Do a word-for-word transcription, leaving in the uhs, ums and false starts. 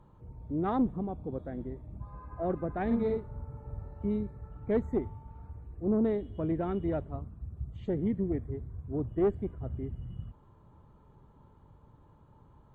नाम हम आपको बताएंगे और बताएंगे कि कैसे उन्होंने बलिदान दिया था, शहीद हुए थे वो देश की खातिर।